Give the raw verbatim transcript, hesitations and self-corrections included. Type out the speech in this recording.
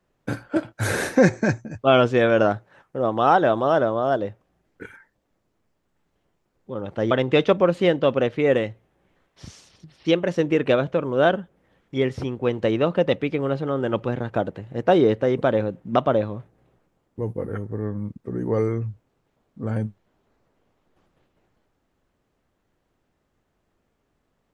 Bueno, sí, es verdad. Bueno, vamos a darle, vamos a darle, vamos a darle. Bueno, hasta ahí. cuarenta y ocho por ciento prefiere s- siempre sentir que va a estornudar y el cincuenta y dos por ciento que te pique en una zona donde no puedes rascarte. Está ahí, está ahí parejo, va parejo. Lo parejo, pero, pero igual la gente